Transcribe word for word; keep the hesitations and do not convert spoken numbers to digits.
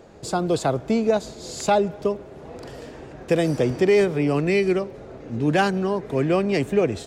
Santos Artigas, Salto, treinta y tres, Río Negro, Durazno, Colonia y Flores.